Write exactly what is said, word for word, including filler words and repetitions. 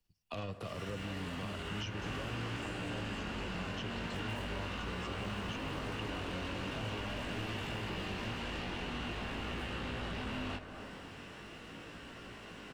اه تقربنا من بعض، مش بتتقابلوا حتى، مش بتتعشوا كتير مع بعض زي زمان، مش بتقعدوا على القهوة أي حاجة من دي.